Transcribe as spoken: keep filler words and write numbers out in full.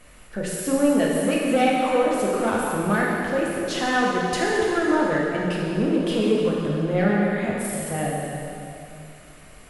Pursuing a zigzag course across the marketplace, the child returned to her mother and communicated what the mariner had said.